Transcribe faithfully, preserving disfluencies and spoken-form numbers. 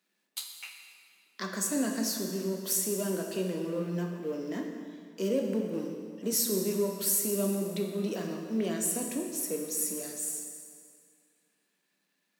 Akasana kasuubirwa okusiiba nga keememula olunaku lwonna era ebbugumu lisuubirwa okusiiba mu diguli amakumi asatu selusiyasi.